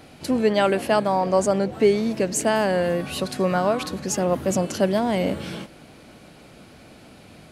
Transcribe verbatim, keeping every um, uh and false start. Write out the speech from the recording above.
Tout venir le faire dans, dans un autre pays comme ça, euh, et puis surtout au Maroc, je trouve que ça le représente très bien. Et,